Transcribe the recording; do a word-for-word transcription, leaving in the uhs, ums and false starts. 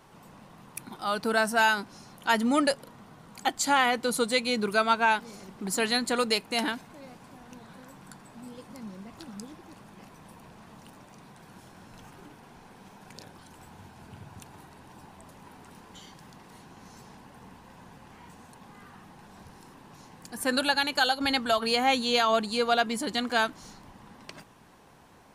और थोड़ा सा आज मूड अच्छा है तो सोचे कि दुर्गा माँ का विसर्जन चलो देखते हैं। सिंदूर लगाने का अलग मैंने ब्लॉग लिया है ये, और ये वाला विसर्जन का